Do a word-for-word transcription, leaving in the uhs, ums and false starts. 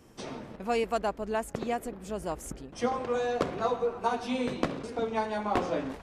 Wojewoda podlaski Jacek Brzozowski. Ciągle nadziei spełniania marzeń.